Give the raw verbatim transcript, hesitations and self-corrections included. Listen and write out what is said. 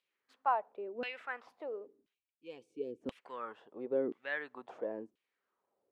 Party. Were you friends too? Yes, yes, of course. We were very good friends.